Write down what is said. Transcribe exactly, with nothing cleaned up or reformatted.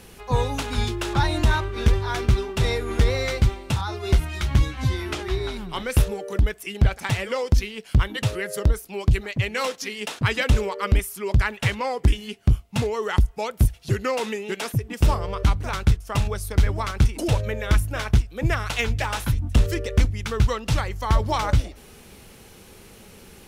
Oh, the pineapple and blueberry always give me cherry. I'm a smoke with my team that I L O G, and the grades when me smoke give me N O G. And you know I'm a slogan M O P. More rough buds, you know me. You know see the farmer I plant it from west where me want it. Coat me nah snart it, me nah endorse it. Forget the weed me run drive or walk it.